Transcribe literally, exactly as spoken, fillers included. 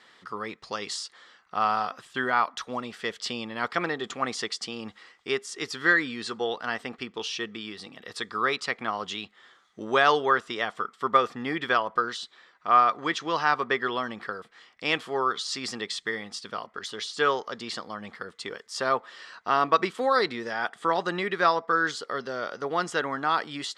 great place uh, throughout twenty fifteen. And now coming into twenty sixteen, it's it's very usable, and I think people should be using it. It's a great technology, well worth the effort for both new developers, uh, which will have a bigger learning curve, and for seasoned, experienced developers. There's still a decent learning curve to it. So, um, but before I do that, for all the new developers or the, the ones that were not used